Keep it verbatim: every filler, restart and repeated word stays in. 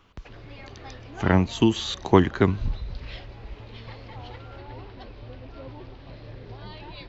француз сколько